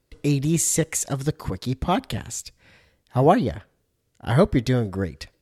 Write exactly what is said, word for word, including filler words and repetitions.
eighty-six of the Quickie Podcast. How are you? I hope you're doing great.